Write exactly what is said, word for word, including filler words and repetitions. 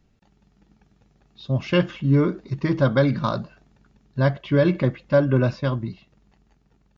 Son chef-lieu était à Belgrade, l'actuelle capitale de la Serbie.